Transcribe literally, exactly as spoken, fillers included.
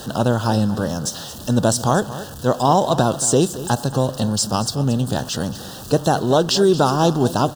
and other high-end brands. And the best part? They're all about safe, ethical, and responsible manufacturing. Get that luxury vibe without